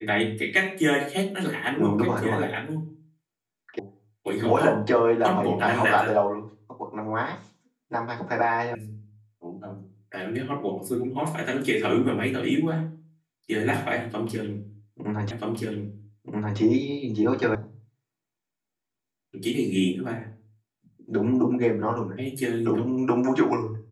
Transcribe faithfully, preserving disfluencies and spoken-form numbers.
Tại cái cách chơi khác nó lạ, đúng Ừm, hông? đúng Cách rồi, đúng chơi rồi. lạ, đúng hông? Ủa, vậy Mỗi có lần chơi là có phải bộ tải học môn lại nào từ đầu luôn, Hogwarts năm ngoái, năm hai không hai ba nha. Ừm, ủa, hông, tại em nhớ Hogwarts hồi xưa cũng hot phải, tao có chơi thử mà mấy tao yếu quá, chơi lắc phải không chơi luôn, Ừm, thằng Ch không chơi luôn. ừm, thằng Chí thằng Chí có chơi. Thằng Chí này ghiền á ba. Đúng đúng game đó luôn á, Thấy chơi liên tục. đúng đúng vũ trụ luôn.